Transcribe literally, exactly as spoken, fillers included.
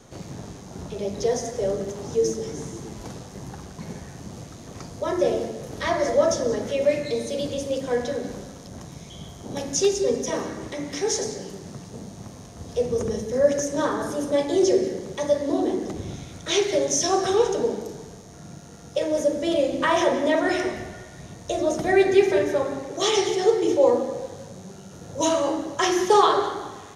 and I just felt useless. One day, I was watching my favorite N C T Disney cartoon. My cheeks went up unconsciously. It was my first smile since my injury. At that moment, I felt so comfortable. It was a feeling I had never had. It was very different from what I felt before. Wow, I thought